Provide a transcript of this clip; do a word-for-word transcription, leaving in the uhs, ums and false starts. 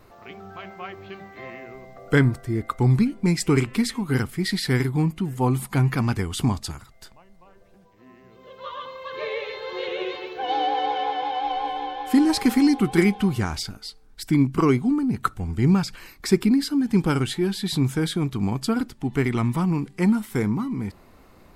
Πέμπτη εκπομπή με ιστορικές ηχογραφήσεις έργων του Wolfgang Amadeus Mozart. Φίλες και φίλοι του Τρίτου, γεια σας. Στην προηγούμενη εκπομπή μας ξεκινήσαμε την παρουσίαση συνθέσεων του Μότσαρτ που περιλαμβάνουν ένα θέμα με